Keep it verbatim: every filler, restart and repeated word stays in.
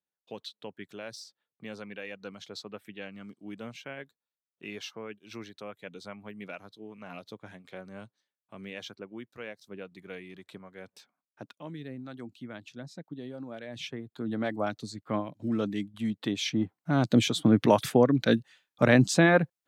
hot topic lesz, mi az, amire érdemes lesz odafigyelni, ami újdonság, és hogy Zsuzsitól kérdezem, hogy mi várható nálatok a Henkelnél, ami esetleg új projekt, vagy addigra éri ki magát? Hát amire én nagyon kíváncsi leszek, ugye január elsejétől ugye megváltozik a hulladékgyűjtési, hát nem is azt mondom, hogy platform, tehát a rendszer,